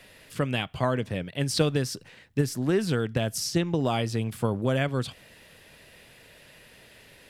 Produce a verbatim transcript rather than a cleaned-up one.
from that part of him. And so this this lizard that's symbolizing for whatever's